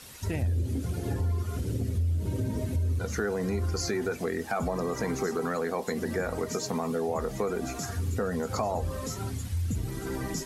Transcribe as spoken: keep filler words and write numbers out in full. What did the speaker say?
stand. It's really neat to see that we have one of the things we've been really hoping to get, which is some underwater footage during a call.